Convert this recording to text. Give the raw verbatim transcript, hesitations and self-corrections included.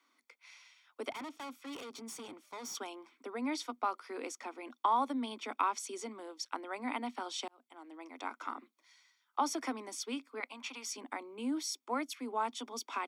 With N F L free agency in full swing, the Ringers football crew is covering all the major off-season moves on the Ringer N F L show and on the ringer dot com. Also coming this week, we're introducing our new Sports Rewatchables podcast